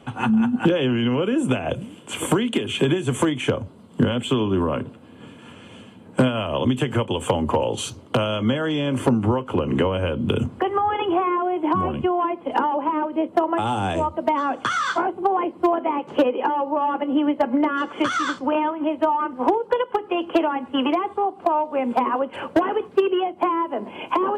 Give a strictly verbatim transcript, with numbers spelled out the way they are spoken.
Yeah, I mean, what is that? It's freakish. It is a freak show. You're absolutely right. Uh, let me take a couple of phone calls. Uh, Marianne from Brooklyn, go ahead. Good morning, Howard. Hi, morning. George. Oh, Howard, there's so much Hi. to talk about. First of all, I saw that kid, oh, Robin. He was obnoxious. He was wailing his arms. Who's going to put their kid on T V? That's all programmed, Howard. Why would C B S have him? Howard.